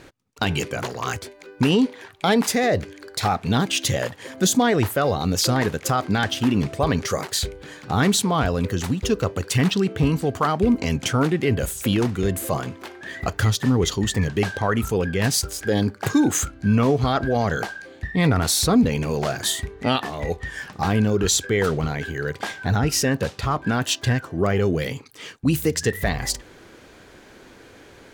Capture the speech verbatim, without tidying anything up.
I get that a lot. Me? I'm Ted. Top-Notch Ted, the smiley fella on the side of the top-notch heating and plumbing trucks. I'm smiling because we took a potentially painful problem and turned it into feel-good fun. A customer was hosting a big party full of guests, then poof, no hot water. And on a Sunday, no less. Uh-oh. I know despair when I hear it, and I sent a top-notch tech right away. We fixed it fast.